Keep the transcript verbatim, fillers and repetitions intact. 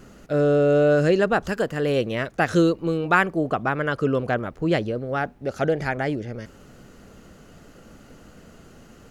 เออเฮ้ยแล้วแบบถ้าเกิดทะเลอย่างเงี้ยแต่คือมึงบ้านกูกับบ้านมะนาวคือรวมกันแบบผู้ใหญ่เยอะมึงว่าเดี๋ยวเขาเดินทางได้อยู่ใช่ไหม